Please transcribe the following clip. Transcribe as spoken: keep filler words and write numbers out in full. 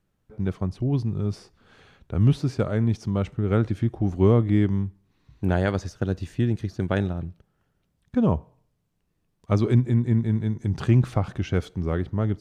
der Franzosen ist, da müsste es ja eigentlich zum Beispiel relativ viel Couvreur geben. Naja, was heißt relativ viel? Den kriegst du im Weinladen. Genau. Also in, in, in, in, in Trinkfachgeschäften, sage ich mal, gibt